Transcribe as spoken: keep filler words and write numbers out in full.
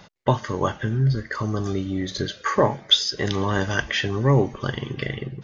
Buffer weapons are commonly used as props in live-action role-playing games.